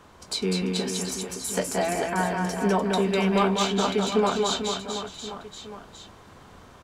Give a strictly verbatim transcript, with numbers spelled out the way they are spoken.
to just, just sit there and not do very much, not do too much.